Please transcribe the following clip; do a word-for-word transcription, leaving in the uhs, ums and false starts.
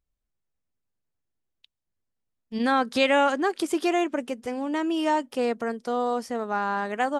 No quiero, no, que sí quiero ir porque tengo una amiga que pronto se va a graduar.